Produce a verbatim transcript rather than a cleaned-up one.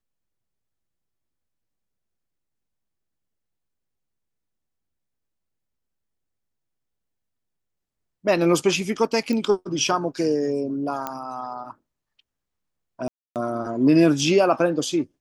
Beh, nello specifico tecnico diciamo che la, eh, l'energia la prendo sì,